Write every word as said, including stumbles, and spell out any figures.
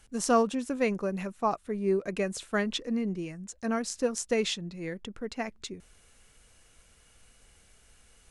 The soldiers of England have fought for you against French and Indians and are still stationed here to protect you.